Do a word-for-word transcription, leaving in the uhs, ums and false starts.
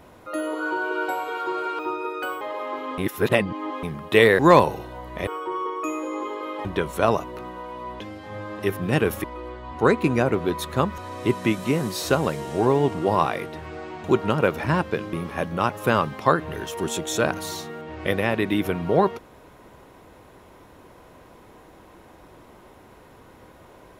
If the team dare grow and develop, if Netafim, breaking out of its comfort, it begins selling worldwide. Would not have happened if had not found partners for success and added even more